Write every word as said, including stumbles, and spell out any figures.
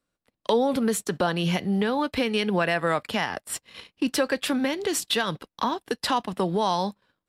Old Mister Bunny had no opinion whatever of cats. He took a tremendous jump off the top of the wall,